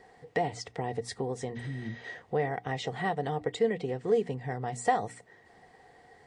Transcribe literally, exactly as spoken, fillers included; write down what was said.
best private schools in, mm-hmm. where I shall have an opportunity of leaving her myself.